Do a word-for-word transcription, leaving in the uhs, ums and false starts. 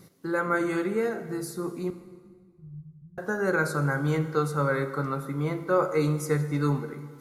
La mayoría de su investigación trata de razonamiento sobre el conocimiento e incertidumbre.